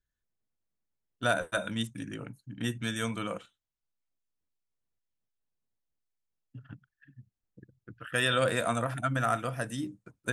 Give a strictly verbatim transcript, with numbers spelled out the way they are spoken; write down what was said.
لا لا، مية مليون، مية مليون دولار. تخيل اللي هو ايه، انا راح امن على اللوحه دي.